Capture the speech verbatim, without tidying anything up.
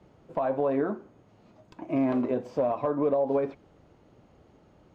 Five layer, and it's uh, hardwood all the way through.